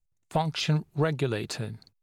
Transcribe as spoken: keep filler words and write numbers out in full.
function regulator.